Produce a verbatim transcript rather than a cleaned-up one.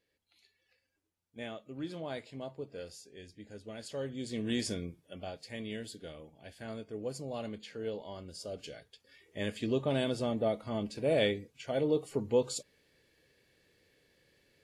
Now, the reason why I came up with this is because when I started using Reason about ten years ago, I found that there wasn't a lot of material on the subject. And if you look on Amazon dot com today, try to look for books